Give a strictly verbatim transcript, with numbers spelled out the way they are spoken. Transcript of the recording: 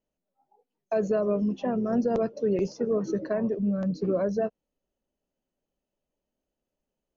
azaba umucamanza w'abatuye isi bose, kandi umwanzuro azafata